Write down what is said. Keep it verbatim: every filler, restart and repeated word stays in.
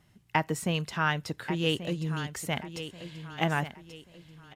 at the same time to create a unique scent. And I